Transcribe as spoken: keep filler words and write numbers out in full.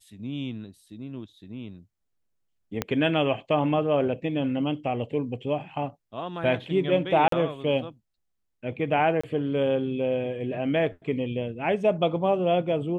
سنين السنين والسنين. يمكن انا رحتها مره ولا اتنين، انما انت على طول بتروحها، اه ما هي عشان فاكيد انت جنبية، اه عارف. بالظبط. اكيد عارف ال ال الاماكن اللي عايز ابقى مره اجي ازور